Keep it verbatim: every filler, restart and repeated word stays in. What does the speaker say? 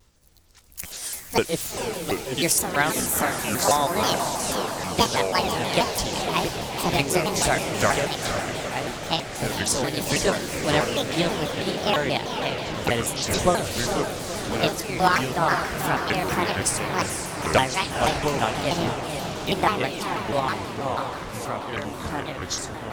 But if, if your surroundings are falling, then light can get to you, right? So things are dark, right? Okay. So when you're doing whatever you're dealing with the area that is closed, it's blocked off from your kind of direct light, indirect block off from your kind of